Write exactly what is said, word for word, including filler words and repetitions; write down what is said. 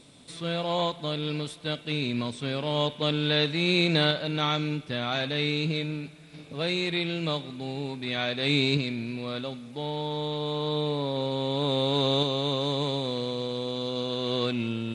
الصراط المستقيم صراط الذين أنعمت عليهم غير المغضوب عليهم ولا الضالين.